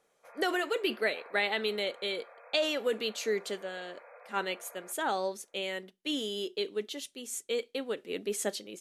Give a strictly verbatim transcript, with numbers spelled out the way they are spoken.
No, but it would be great, right? I mean, it, it A, it would be true to the comics themselves, and B, it would just be, it, it would be, it would be such an easy